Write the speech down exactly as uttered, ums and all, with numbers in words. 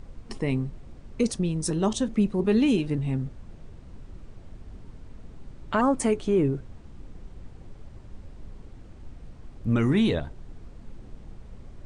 thing. It means a lot of people believe in him. I'll take you. Maria.